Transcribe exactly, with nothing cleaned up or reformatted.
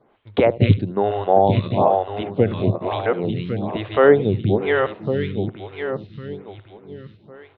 getting to know more about different opinions, different differing opinions,